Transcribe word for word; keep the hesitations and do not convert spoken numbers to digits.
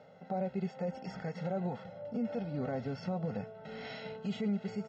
Пора перестать искать врагов. Интервью «Радио Свобода». Еще не посетил